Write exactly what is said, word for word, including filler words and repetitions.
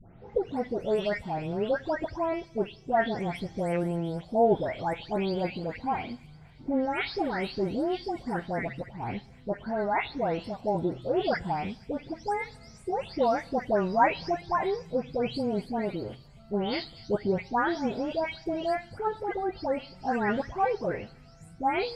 Because the Ava pen looks like a pen, it doesn't necessarily mean you hold it like any regular pen. To maximize the use and comfort of the pen, the correct way to hold the Ava pen is to first make sure that the right push button is facing in front of you, and with your thumb and index finger comfortably placed around the pen groove. Then,